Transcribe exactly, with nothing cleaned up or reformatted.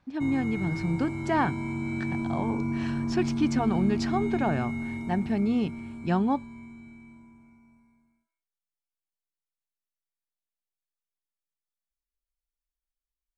현미 언니 방송도 짱! 어, 솔직히 전 오늘 처음 들어요. 남편이 영업